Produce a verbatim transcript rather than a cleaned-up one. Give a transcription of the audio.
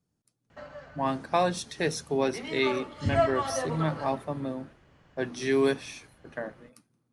While in college, Tiske was a member of Sigma Alpha Mu, a Jewish fraternity.